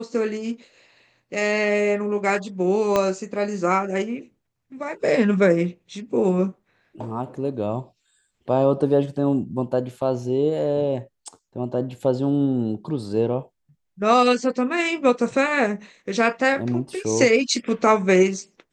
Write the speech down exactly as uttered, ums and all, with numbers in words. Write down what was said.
ali é, num lugar de boa, centralizado. Aí vai vendo, velho, de boa. Ah, que legal. Pai, outra viagem que eu tenho vontade de fazer é. Tenho vontade de fazer um cruzeiro, ó. Nossa, eu também, Botafé. Eu já até É muito show. pensei, tipo, talvez.